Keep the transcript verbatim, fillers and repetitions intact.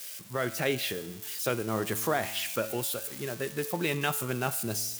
rotation so that Norwich are fresh, but also, you know, there's probably enough of enoughness